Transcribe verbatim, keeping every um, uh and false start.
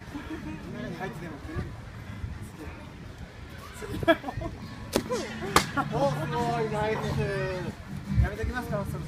入ってでもお、すごいナイス。やめときますか。